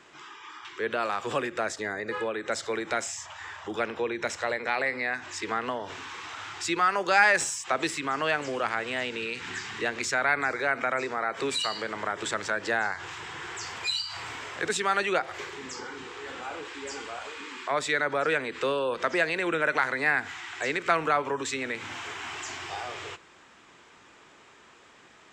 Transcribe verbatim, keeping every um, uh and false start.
Beda lah kualitasnya. Ini kualitas-kualitas, bukan kualitas kaleng-kaleng ya, Shimano. Shimano guys, tapi Shimano yang murahannya ini, yang kisaran harga antara lima ratus sampai enam ratusan saja. Itu Shimano juga. Oh, Sienna baru yang itu. Tapi yang ini udah gak ada klahernya. Nah, ini tahun berapa produksinya nih?